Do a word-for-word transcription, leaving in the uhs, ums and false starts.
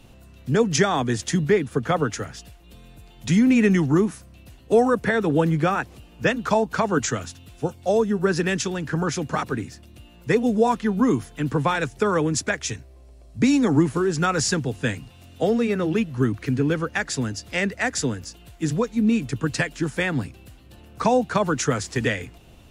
No job is too big for CoverTrust. Do you need a new roof or repair the one you got? Then call CoverTrust for all your residential and commercial properties. They will walk your roof and provide a thorough inspection. Being a roofer is not a simple thing. Only an elite group can deliver excellence, and excellence is what you need to protect your family. Call CoverTrust today